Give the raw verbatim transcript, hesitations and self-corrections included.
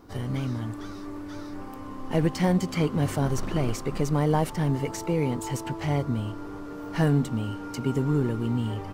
Neyman. I returned to take my father's place because my lifetime of experience has prepared me, honed me to be the ruler we need.